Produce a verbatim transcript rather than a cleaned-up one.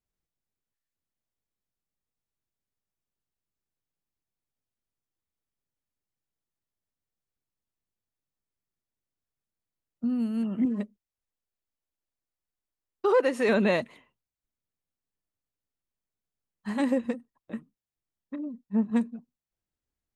うんうん。そうですよね。